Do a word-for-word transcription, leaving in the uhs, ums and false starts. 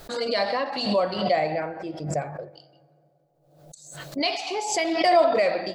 हमने क्या कहा, प्री बॉडी डायग्राम की एक एग्जांपल दी। नेक्स्ट है सेंटर ऑफ ग्रेविटी